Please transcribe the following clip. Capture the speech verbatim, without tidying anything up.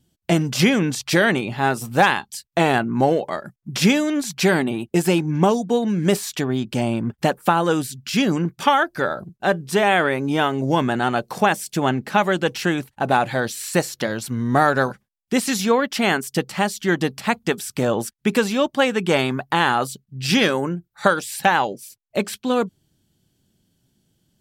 And June's Journey has that and more. June's Journey is a mobile mystery game that follows June Parker, a daring young woman on a quest to uncover the truth about her sister's murder. This is your chance to test your detective skills because you'll play the game as June herself. Explore